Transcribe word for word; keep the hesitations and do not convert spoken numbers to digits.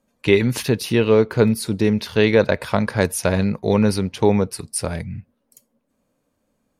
Geimpfte Tiere können zudem Träger der Krankheit sein, ohne Symptome zu zeigen.